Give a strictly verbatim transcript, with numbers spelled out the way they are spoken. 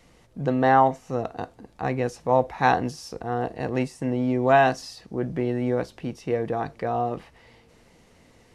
the mouth, uh, I guess, of all patents, uh, at least in the U S, would be the U S P T O dot gov.